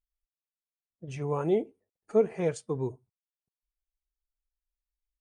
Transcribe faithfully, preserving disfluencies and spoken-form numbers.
Ciwanî pir hêrs bibû.